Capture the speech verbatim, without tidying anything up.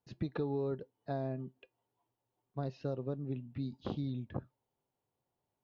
Speak a word, and my servant will be healed.